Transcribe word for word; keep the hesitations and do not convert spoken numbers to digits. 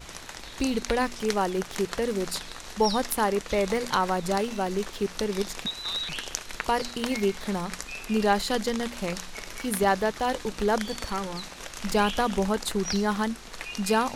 ਭੀੜ ਭੜੱਕੇ ਵਾਲੇ ਖੇਤਰ ਵਿੱਚ, ਬਹੁਤ ਸਾਰੇ ਪੈਦਲ ਆਵਾਜਾਈ ਵਾਲੇ ਖੇਤਰ ਵਿੱਚ, ਪਰ ਇਹ ਵੇਖਣਾ ਨਿਰਾਸ਼ਾਜਨਕ ਹੈ ਕਿ ਜ਼ਿਆਦਾਤਰ ਉਪਲਬਧ ਥਾਵਾਂ ਜਾਂ ਤਾਂ ਬਹੁਤ ਛੋਟੀਆਂ ਹਨ ਜਾਂ